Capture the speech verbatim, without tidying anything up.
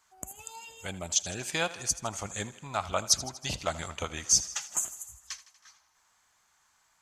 Wenn man schnell fährt, ist man von Emden nach Landshut nicht lange unterwegs